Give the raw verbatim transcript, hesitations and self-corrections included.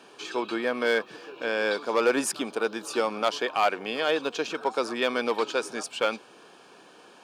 Hołdujemy kawaleryjskim tradycjom naszej armii, a jednocześnie pokazujemy nowoczesny sprzęt.